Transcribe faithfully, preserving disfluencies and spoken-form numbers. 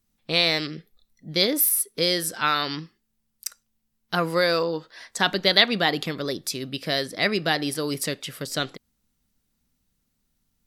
And this is um a real topic that everybody can relate to, because everybody's always searching for something.